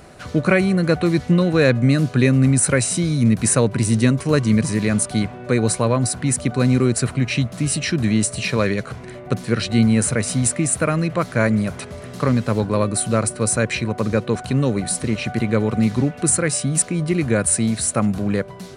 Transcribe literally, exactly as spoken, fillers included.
Украина готовит новый обмен пленными с Россией, написал президент Владимир Зеленский. По его словам, в списке планируется включить тысячу двести человек. Подтверждения с российской стороны пока нет. Кроме того, глава государства сообщил о подготовке новой встречи переговорной группы с российской делегацией в Стамбуле.